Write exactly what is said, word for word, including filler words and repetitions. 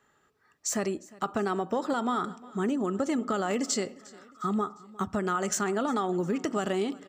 சரி, அப்போ நாம் போகலாமா? மணி ஒன்பதே முக்கால் ஆயிடுச்சு. ஆமாம், அப்போ நாளைக்கு சாயங்காலம் நான் உங்கள் வீட்டுக்கு வர்றேன்.